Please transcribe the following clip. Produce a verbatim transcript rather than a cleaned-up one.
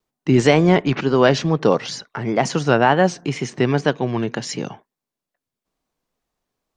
Dissenya i produeix motors, enllaços de dades i sistemes de comunicació.